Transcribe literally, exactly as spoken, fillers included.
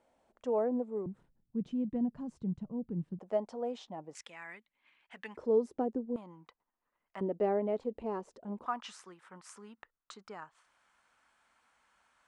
door in the roof, which he had been accustomed to open for the ventilation of his garret, had been closed by the wind, and the baronet had passed unconsciously from sleep to death.